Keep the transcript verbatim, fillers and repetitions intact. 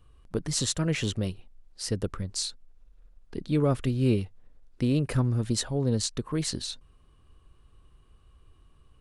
"But this astonishes me," said the prince, "that year after year the income of His Holiness decreases."